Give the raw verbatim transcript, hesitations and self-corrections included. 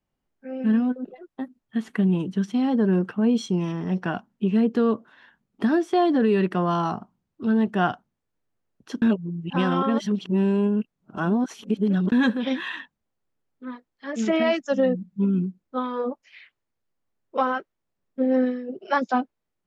なるほどね。確かに、女性アイドル可愛いしね。なんか、意外と、男性アイドルよりかは、まあなんか、ちょっと、いや、俺ああ、の正直、あの、好きでな、え、まあ、男でも性アイドル確かに、うん。のは、うーん、なんか、